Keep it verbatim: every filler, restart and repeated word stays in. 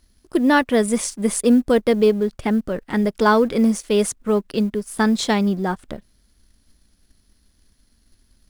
Could not resist this imperturbable temper, and the cloud in his face broke into sunshiny laughter.